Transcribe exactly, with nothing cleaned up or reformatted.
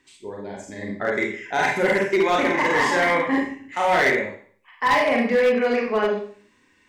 your last name, Arthi. Uh, Arthi, welcome to the show. How are you? I am doing really well.